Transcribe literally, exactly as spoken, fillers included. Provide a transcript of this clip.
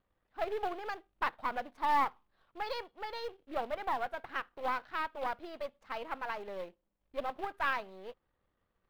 เฮ้ยพี่บุ๊กนี่มันปัดความรับผิดชอบไม่ได้ไม่ได้เดี๋ยวไม่ได้บอกว่าจะหักตัวค่าตัวพี่ไปใช้ทำอะไรเลยอย่ามาพูดจาอย่างนี้